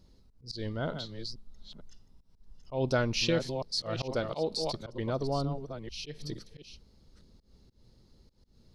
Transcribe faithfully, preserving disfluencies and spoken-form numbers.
Zoom out. Hold down Shift. Sorry, hold down Alt to copy another one. Shift to